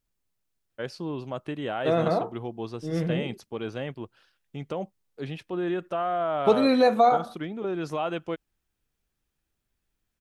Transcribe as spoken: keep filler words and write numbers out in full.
diversos materiais, né, Aham. sobre robôs Uhum. assistentes, por exemplo. Então, a gente poderia estar Poderia levar. construindo eles lá depois